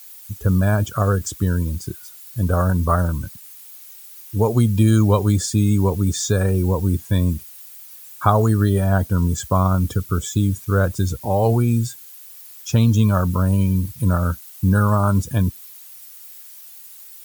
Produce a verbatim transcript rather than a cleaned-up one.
to match our experiences and our environment. What we do, what we see, what we say, what we think, how we react and respond to perceived threats is always changing our brain and our neurons and